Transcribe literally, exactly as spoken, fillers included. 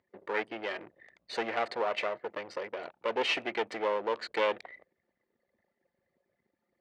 break again. So you have to watch out for things like that. But this should be good to go. It looks good.